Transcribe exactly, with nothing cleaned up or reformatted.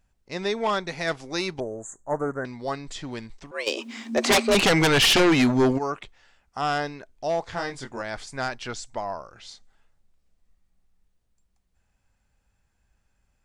and they wanted to have labels other than one, two, and three. The technique I'm going to show you will work on all kinds of graphs, not just bars.